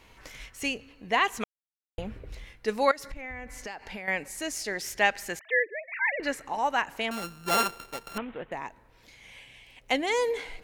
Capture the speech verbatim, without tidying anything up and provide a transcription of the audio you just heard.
See, that's my family. Divorced parents, step-parents, sisters, step-sisters, just all that family that comes with that. And then